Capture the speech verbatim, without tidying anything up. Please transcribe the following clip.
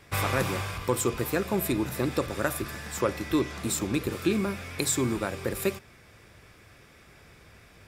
Farralla, por su especial configuración topográfica, su altitud y su microclima, es un lugar perfecto